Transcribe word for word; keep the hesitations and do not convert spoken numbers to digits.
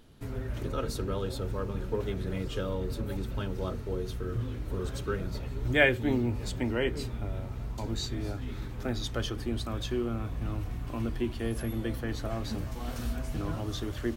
What do you thought of Cirelli so far? Been like four games in A H L. It seems like he's playing with a lot of poise for, for his experience. Yeah, it's been it's been great. Uh, obviously, uh, playing some special teams now too. Uh, you know, on the P K, taking big face-offs, and you know, obviously with three